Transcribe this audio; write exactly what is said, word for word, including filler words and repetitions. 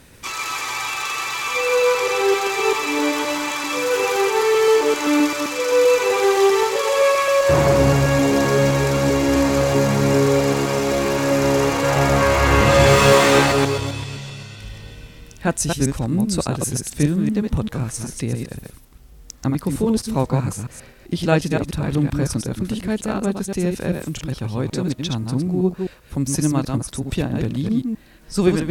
Herzlich willkommen zu Alles ist Film, dem Podcast des D F F. Am Mikrofon ist Frauke Hass. Ich leite die Abteilung Presse- und Öffentlichkeitsarbeit des D F F und spreche heute mit Can Sungu vom Cinema Dramatopia in Berlin sowie mit